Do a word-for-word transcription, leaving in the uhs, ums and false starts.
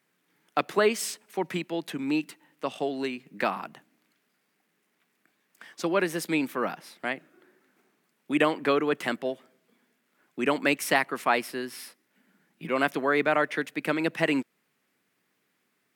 a place for people to meet the holy God. So what does this mean for us, right? We don't go to a temple. We don't make sacrifices. You don't have to worry about our church becoming a petting